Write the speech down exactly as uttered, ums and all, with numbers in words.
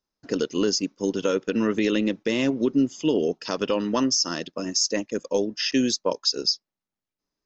a little as he pulled it open, revealing a bare wooden floor covered on one side by a stack of old shoes boxes.